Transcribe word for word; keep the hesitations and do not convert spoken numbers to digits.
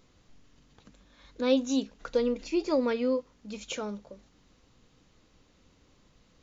найди кто нибудь видел мою девчонку